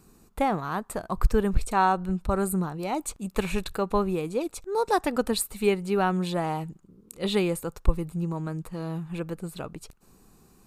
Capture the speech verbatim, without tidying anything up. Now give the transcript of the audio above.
temat, o którym chciałabym porozmawiać i troszeczkę opowiedzieć. No dlatego też stwierdziłam, że, że jest odpowiedni moment, żeby to zrobić.